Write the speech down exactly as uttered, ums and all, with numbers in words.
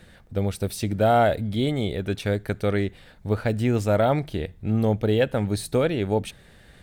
Потому что всегда гений — это человек, который выходил за рамки, но при этом в истории, в общем...